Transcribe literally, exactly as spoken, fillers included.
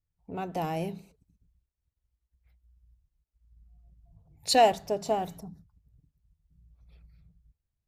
Ma dai. Certo, certo.